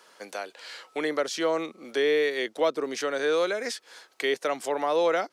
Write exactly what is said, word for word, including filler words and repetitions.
Una inversión de cuatro millones de dólares que es transformadora